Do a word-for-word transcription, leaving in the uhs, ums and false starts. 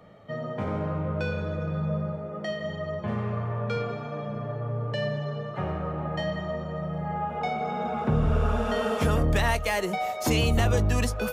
Come back at it. She ain't never do this before.